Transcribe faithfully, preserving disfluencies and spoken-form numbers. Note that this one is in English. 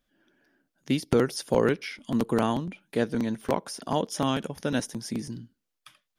These birds forage on the ground, gathering in flocks outside of the nesting season.